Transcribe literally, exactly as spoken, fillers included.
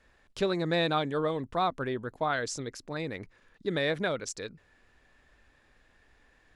Killing a man on your own property requires some explaining. You may have noticed it.